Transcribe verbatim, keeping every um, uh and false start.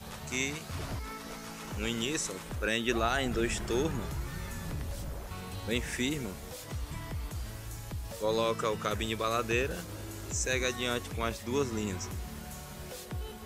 que no início, ó, prende lá em dois turnos, bem firme. Coloca o cabinho de baladeira e segue adiante com as duas linhas.